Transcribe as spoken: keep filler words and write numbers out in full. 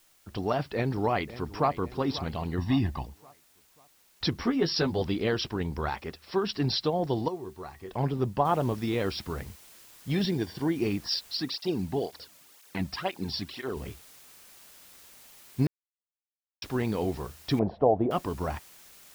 left and right for proper placement on your vehicle. To pre-assemble the air spring bracket, first install the lower bracket onto the bottom of the air spring using the three eighths sixteen bolt and tighten securely. Now spring over to install the upper bracket.